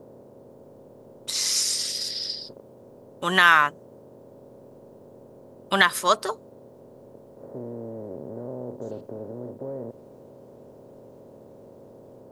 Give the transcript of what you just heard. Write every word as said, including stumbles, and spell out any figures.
Pss, ¿Una, una foto? Mm, no, pero, pero no me pueden.